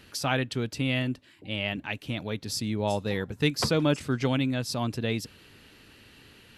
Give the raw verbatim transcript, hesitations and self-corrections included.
excited to attend, and I can't wait to see you all there. But thanks so much for joining us on today's